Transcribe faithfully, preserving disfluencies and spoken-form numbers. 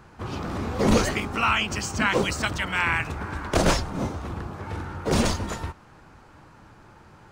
You must be blind to stand with such a man.